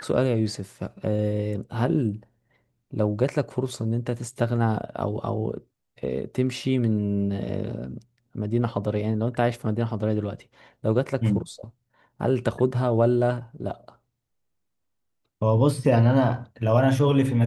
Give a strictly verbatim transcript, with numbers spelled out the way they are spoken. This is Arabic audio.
سؤال يا يوسف، آه، هل لو جات لك فرصة ان انت تستغنى او او آه، تمشي من آه، مدينة حضرية، يعني لو انت عايش في مدينة حضرية دلوقتي، لو جات لك مم. فرصة، هل تاخدها ولا لا؟ هو بص، يعني انا لو انا شغلي في